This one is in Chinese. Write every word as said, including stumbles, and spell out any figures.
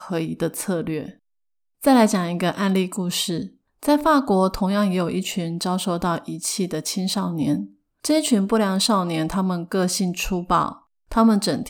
合宜的策略。再来讲一个案例故事，在法国同样也有一群遭受到遗弃的青少年。这一群不良少年，他们个性粗暴，他们整